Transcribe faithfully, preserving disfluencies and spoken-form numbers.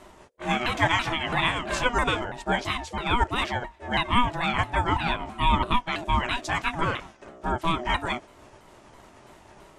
The International Grand Summer Movers presents for your pleasure Rip Andre at the Rodeo on Humping for the second run. Performed at Rip.